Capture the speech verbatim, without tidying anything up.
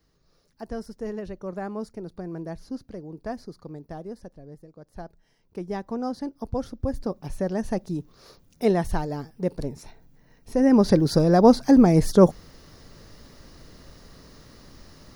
A todos ustedes les recordamos que nos pueden mandar sus preguntas, sus comentarios a través del WhatsApp que ya conocen o, por supuesto, hacerlas aquí en la sala de prensa. Cedemos el uso de la voz al maestro